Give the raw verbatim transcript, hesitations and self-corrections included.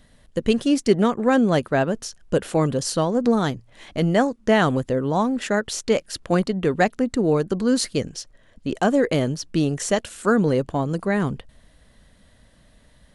The Pinkies did not run like rabbits, but formed a solid line and knelt down with their long, sharp sticks pointed directly toward the Blueskins, the other ends being set firmly upon the ground.